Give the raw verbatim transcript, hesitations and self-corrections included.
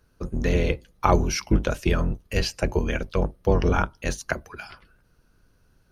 de auscultación está cubierto por la escápula.